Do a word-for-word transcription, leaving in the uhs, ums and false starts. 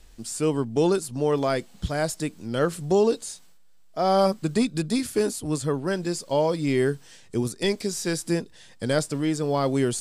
silver bullets, more like plastic Nerf bullets. Uh, the de the defense was horrendous all year. It was inconsistent, and that's the reason why we are